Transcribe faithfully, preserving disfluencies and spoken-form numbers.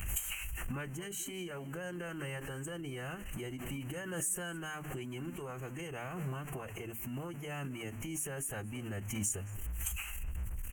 Majeshi ya Uganda na ya Tanzania yalipigana sana kwenye mto wa Kagera mwaka wa elfu moja mia tisa sabini na tisa.